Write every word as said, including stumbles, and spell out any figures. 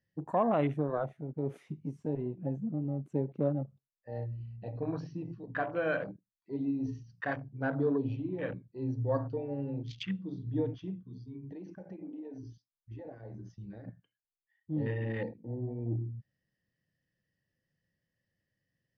O colégio, eu acho que eu fiz isso aí, mas não, não sei o que é, não. É, é como se fo- cada eles ca- na biologia eles botam os tipos, biotipos em três categorias gerais, assim, né? Hum, É, o